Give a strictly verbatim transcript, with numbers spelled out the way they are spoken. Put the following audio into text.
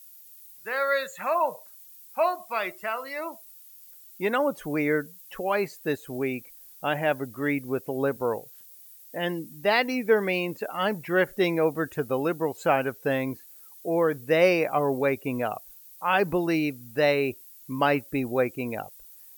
There is hope. Hope, I tell you. You know what's weird? Twice this week, I have agreed with the liberals. And that either means I'm drifting over to the liberal side of things, or they are waking up. I believe they might be waking up.